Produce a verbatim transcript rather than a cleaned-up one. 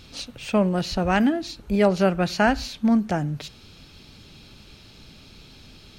són les sabanes i els herbassars montans.